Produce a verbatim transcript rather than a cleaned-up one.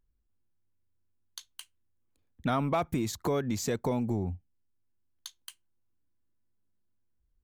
Na Mbappe score di second goal.